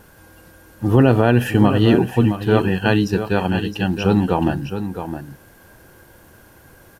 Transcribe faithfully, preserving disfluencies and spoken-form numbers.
Volaval fut marié au producteur et réalisateur américain John Gorman.